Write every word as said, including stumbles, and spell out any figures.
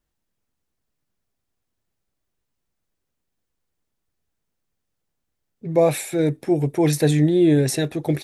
Bah, f- pour, pour les États-Unis, euh, c'est un peu compliqué.